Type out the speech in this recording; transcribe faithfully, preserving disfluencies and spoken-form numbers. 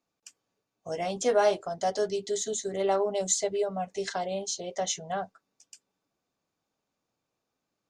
Oraintxe bai, kontatu dituzu zure lagun Eusebio Martijaren xehetasunak.